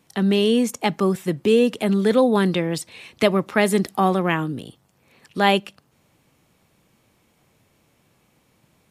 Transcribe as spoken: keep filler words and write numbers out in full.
amazed at both the big and little wonders that were present all around me. Like